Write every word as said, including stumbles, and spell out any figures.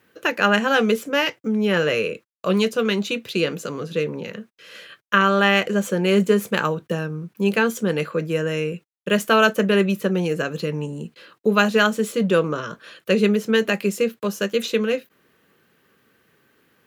Tak ale hele, my jsme měli o něco menší příjem samozřejmě, ale zase nejezdili jsme autem, nikam jsme nechodili, restaurace byly víceméně zavřený, uvařila jsi si doma, takže my jsme taky si v podstatě všimli